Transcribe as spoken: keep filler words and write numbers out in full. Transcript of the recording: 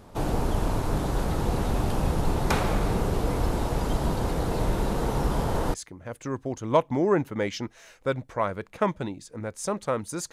Have to report a lot more information than private companies, and that sometimes this